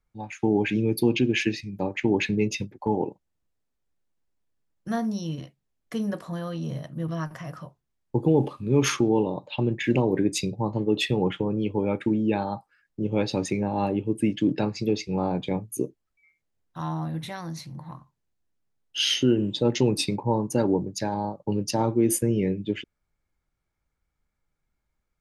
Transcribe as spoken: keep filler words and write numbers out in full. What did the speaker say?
妈说我是因为做这个事情导致我身边钱不够了。那你跟你的朋友也没有办法开口。我跟我朋友说了，他们知道我这个情况，他们都劝我说你以后要注意啊，你以后要小心啊，以后自己注意当心就行了，这样子。哦，有这样的情况。是，你知道这种情况在我们家，我们家规森严，就是